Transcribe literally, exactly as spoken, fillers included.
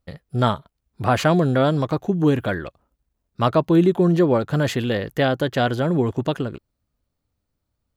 ना, भाशा मंडळान म्हाका खूब वयर काडलो. म्हाका पयलीं कोण जे वळखनाशिल्ले ते आतां चार जाण वळखुपाक लागले.